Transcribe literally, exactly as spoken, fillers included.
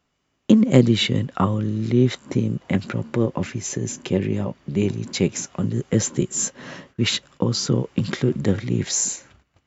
in addition our lift team and proper officers carry out daily checks on the estates which also include the lifts